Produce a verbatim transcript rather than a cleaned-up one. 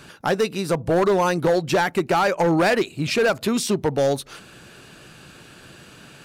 I think he's a borderline gold jacket guy already. He should have two Super Bowls.